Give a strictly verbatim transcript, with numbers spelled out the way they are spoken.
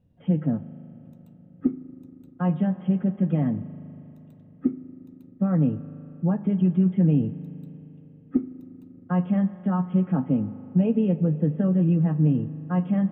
Hiccup. I just hiccuped again. Barney, what did you do to me? I can't stop hiccuping. Maybe it was the soda you have me. I can't